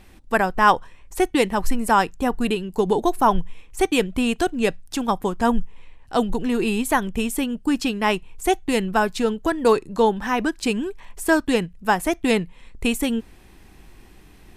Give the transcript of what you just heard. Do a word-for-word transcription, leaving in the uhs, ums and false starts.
và Đào tạo, xét tuyển học sinh giỏi theo quy định của Bộ Quốc phòng, xét điểm thi tốt nghiệp trung học phổ thông. Ông cũng lưu ý rằng thí sinh quy trình này xét tuyển vào trường quân đội gồm hai bước chính, sơ tuyển và xét tuyển. Thí sinh